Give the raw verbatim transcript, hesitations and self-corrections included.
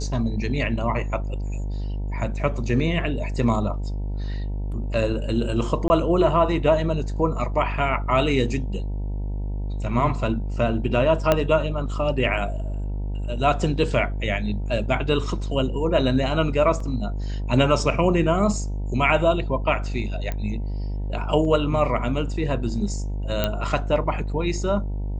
من جميع النواحي، حتحط جميع الاحتمالات. الخطوة الأولى هذه دائما تكون أرباحها عالية جدا، تمام. فالبدايات هذه دائما خادعة، لا تندفع يعني بعد الخطوة الأولى، لأني أنا انقرصت منها. أنا نصحوني ناس ومع ذلك وقعت فيها. يعني أول مرة عملت فيها بزنس أخذت أرباح كويسة،